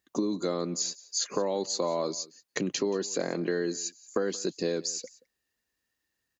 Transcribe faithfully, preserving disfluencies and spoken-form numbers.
glue guns, scroll saws, contour sanders, versatives,